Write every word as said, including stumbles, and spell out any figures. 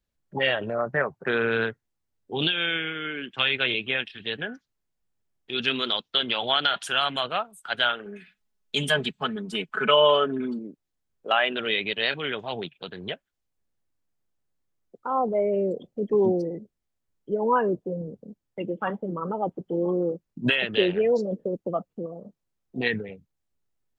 네, 안녕하세요. 그, 오늘 저희가 얘기할 주제는 요즘은 어떤 영화나 드라마가 가장 인상 깊었는지 그런 라인으로 얘기를 해보려고 하고 있거든요. 아, 네. 저도 영화 요즘 되게 관심 많아가지고 같이 네네. 얘기해보면 좋을 것 같아요. 네네.